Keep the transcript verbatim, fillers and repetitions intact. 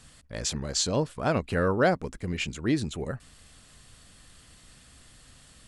As for myself, I don't care a rap what the Commission's reasons were.